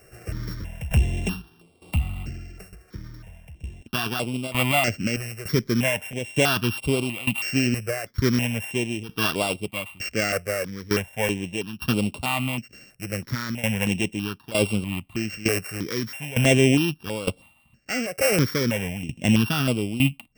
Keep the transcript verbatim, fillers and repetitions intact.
Like we never left, maybe we just hit the next. What's up? It's Twitter H C, we back, Twitter in the city. Hit that like, hit that subscribe button. We're here for you. We're getting to them comments. Give them comments. We're going to get to your questions. We appreciate you. H C, another week, or I don't want to say another week. I mean, it's not another week.